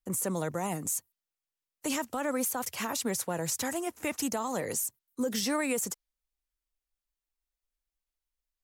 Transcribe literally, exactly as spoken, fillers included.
than similar brands. They have buttery soft cashmere sweaters starting at fifty dollars, luxurious